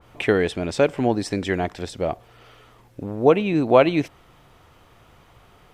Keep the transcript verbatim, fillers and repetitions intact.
Curious, man. Aside from all these things you're an activist about, what do you? Why do you?